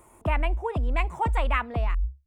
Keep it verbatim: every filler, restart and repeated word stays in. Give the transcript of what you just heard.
แกแม่งพูดอย่างนี้แม่งโคตรใจดำเลยอะ